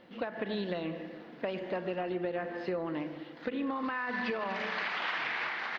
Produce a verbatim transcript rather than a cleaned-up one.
cinque aprile, festa della liberazione, primo maggio